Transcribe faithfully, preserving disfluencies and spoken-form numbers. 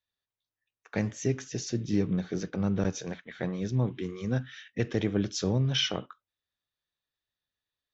В контексте судебных и законодательных механизмов Бенина это революционный шаг.